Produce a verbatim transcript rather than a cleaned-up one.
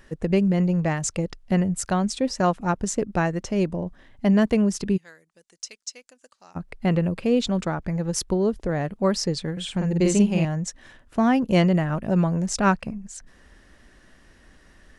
with the big mending basket and ensconced herself opposite by the table, and nothing was to be heard but the tick-tick of the clock and an occasional dropping of a spool of thread or scissors from the busy hands flying in and out among the stockings.